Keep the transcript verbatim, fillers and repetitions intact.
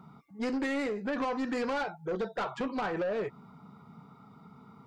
ยินดีด้วยความยินดีมากเดี๋ยวจะกลับชุดใหม่เลย